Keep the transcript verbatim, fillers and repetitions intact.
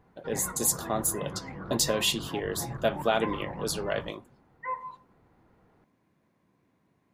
is disconsolate until she hears that Vladimir is arriving.